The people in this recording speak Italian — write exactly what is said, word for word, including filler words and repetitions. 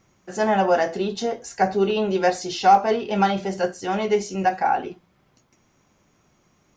L'azione lavoratrice scaturì in diversi scioperi e manifestazioni dei sindacali.